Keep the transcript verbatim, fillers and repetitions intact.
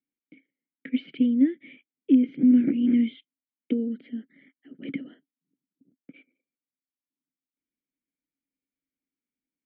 Christina is Marino's daughter, a widower.